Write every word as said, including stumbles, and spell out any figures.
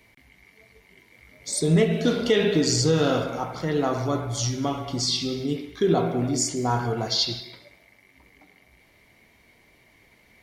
Ce n'est que quelques heures après l'avoir dûment questionné que la police l'a relâché.